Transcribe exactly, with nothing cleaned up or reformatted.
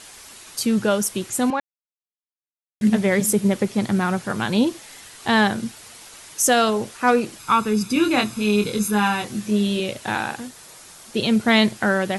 to go speak somewhere, mm-hmm. a very significant amount of her money. Um, so how authors do get paid is that the uh, the imprint or the